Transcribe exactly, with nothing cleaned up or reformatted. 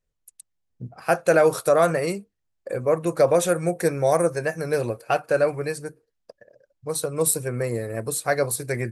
حتى لو اخترعنا ايه، برضو كبشر ممكن معرض ان احنا نغلط حتى لو بنسبة، بص، النص في المية يعني. بص، حاجة بسيطة جدا.